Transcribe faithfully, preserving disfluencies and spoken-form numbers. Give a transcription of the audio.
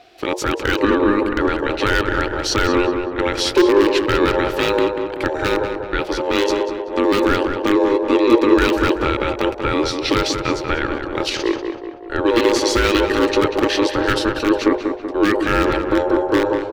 Everyone else is saying that culture pushes the hair culture.